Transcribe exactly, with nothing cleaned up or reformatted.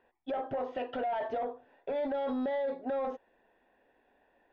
Your pussy clot, yo. You no make no